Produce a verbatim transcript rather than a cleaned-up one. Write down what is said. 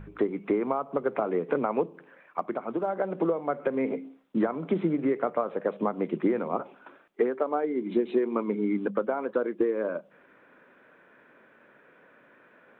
තේමාත්මක තලයට. නමුත් අපිට හඳුනා ගන්න පුළුවන් මට්ටමේ යම් කිසි විදිහේ කතා සැකස්මක් මේකේ තියෙනවා. ඒ තමයි විශේෂයෙන්ම මෙහි ඉන්න ප්‍රධාන චරිතය